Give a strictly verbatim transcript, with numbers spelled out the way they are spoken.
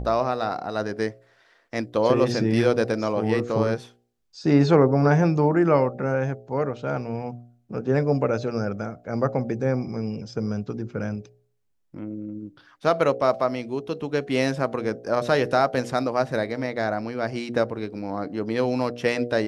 adaptados a la, a la T T en todos los Sí, sí, sentidos de tecnología full, y todo full. eso. Sí, solo que una es enduro y la otra es sport, o sea, no, no tienen comparación, la verdad. Ambas compiten en, en segmentos diferentes. Mm, o sea, pero para mi gusto, ¿tú qué piensas? Porque, o sea, yo estaba pensando, "Ah, ¿será que me quedará muy bajita? Porque como yo mido uno ochenta